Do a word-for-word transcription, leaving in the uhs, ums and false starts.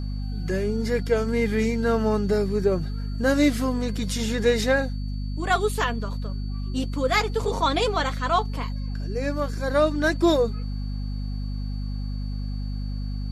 در اینجا کمی روی نمانده بودم. نمیفهمی که چی شده شه؟ او را او انداختم. این پدر تو خو خانه ما را خراب کرد. کله ما خراب نکن.